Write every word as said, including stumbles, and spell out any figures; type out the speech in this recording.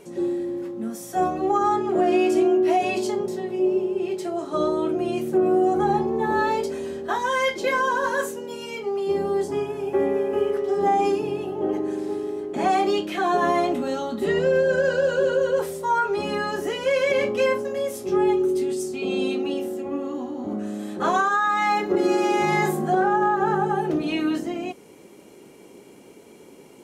No someone waiting patiently to hold me through the night. I just need music playing. Any kind will do, for music gives me strength to see me through. I miss the music.